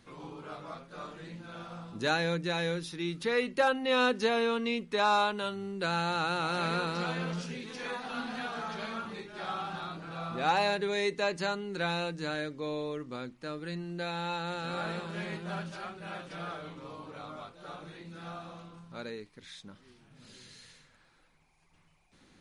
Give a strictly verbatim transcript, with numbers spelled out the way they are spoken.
Jayo Jayo Shri Chaitanya Jayo Nityananda Jayo Shri Chaitanya Jayo Nityananda Jaya Dvaita Chandra Jaya Gaur Bhakta Vrinda Jaya Dvaita Chandra Jaya Gaur Bhakta Vrinda. Hare Krishna.